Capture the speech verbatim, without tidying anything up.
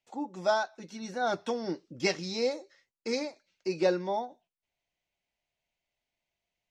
Cook va utiliser un ton guerrier et également